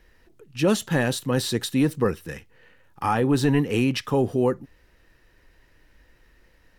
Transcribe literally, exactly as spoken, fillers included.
Just past my sixtieth birthday, I was in an age cohort